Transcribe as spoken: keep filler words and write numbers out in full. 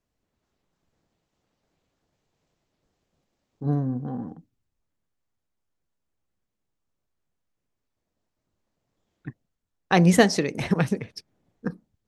うんうん。あ、に、さん種類ね。間違えちゃった。